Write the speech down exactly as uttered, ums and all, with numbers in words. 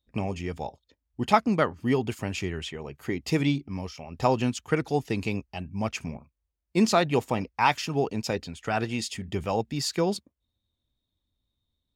technology evolved. We're talking about real differentiators here like creativity, emotional intelligence, critical thinking, and much more. Inside, you'll find actionable insights and strategies to develop these skills